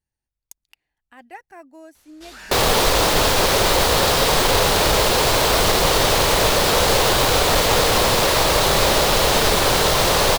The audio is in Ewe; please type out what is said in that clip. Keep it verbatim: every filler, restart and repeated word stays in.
Aɖakago si nye